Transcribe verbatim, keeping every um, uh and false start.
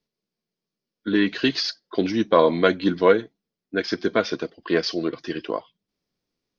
Les Creeks, conduits par McGillivray, n'acceptaient pas cette appropriation de leur territoire.